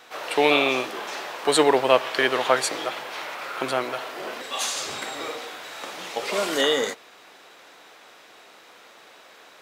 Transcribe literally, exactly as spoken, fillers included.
좋은 모습으로 보답드리도록 하겠습니다. 감사합니다. 어, 피났네.